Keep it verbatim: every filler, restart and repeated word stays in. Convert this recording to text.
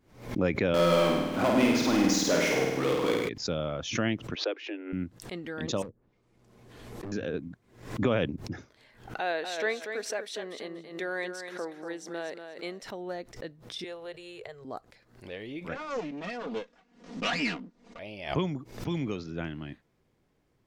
Like, uh, um, help me explain special real quick. It's uh, strength, perception, endurance. Intel- uh, go ahead. Uh, strength, uh, strength perception, perception, endurance, endurance charisma, charisma, intellect, agility, and luck. There you go. Right. You nailed it. Bam! Bam! Boom! Boom goes the dynamite.